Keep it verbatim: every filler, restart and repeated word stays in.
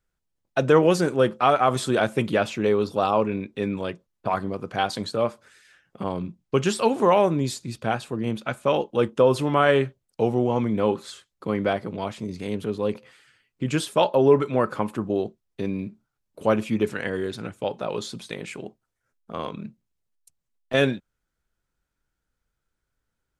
Uh, There wasn't like I, obviously I think yesterday was loud in in like talking about the passing stuff. Um, but just overall in these these past four games, I felt like those were my overwhelming notes going back and watching these games. I was like, he just felt a little bit more comfortable in quite a few different areas, and I felt that was substantial. Um, and